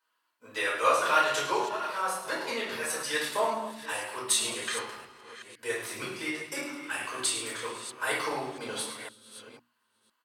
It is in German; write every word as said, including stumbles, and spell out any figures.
Der Börsenradio To Go Podcast wird Ihnen präsentiert vom Heiko Theme Club. Werden Sie Mitglied im Heiko Theme Club. Heiko